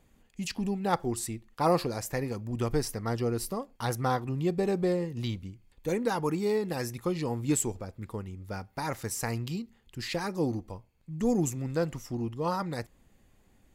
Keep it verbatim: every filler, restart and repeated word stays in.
هیچ کدوم نپرسید. قرار شد از طریق بوداپست مجارستان از مقدونیه بره به لیبی. داریم درباره نزدیکای ژانویه صحبت میکنیم و برف سنگین تو شرق اروپا. دو روز موندن تو فرودگاه هم نت...